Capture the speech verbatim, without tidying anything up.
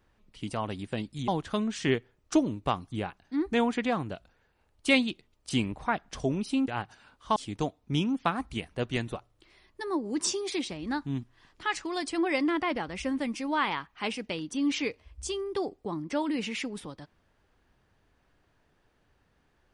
提交了一份议案，号称是重磅议案。嗯，内容是这样的：建议尽快重新提案，号启动民法典的编纂。那么吴清是谁呢？嗯，他除了全国人大代表的身份之外啊，还是北京市京度广州律师事务所的